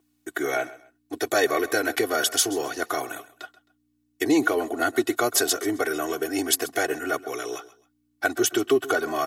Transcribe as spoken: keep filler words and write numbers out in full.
Nykyään, mutta päivä oli täynnä keväistä suloa ja kauneutta. Ja niin kauan kun hän piti katsensa ympärillä olevien ihmisten päiden yläpuolella, hän pystyi tutkailemaan